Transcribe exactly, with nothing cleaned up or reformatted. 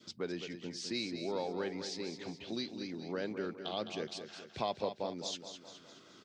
But as you can see, we're already seeing completely rendered objects pop up on the screen.